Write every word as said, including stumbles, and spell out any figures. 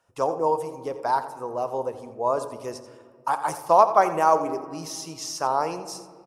Don't know if he can get back to the level that he was, because I, I thought by now we'd at least see signs